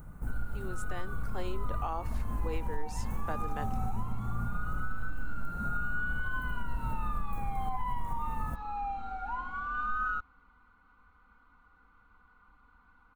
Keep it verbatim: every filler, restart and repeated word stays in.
He was then claimed off waivers by the Met.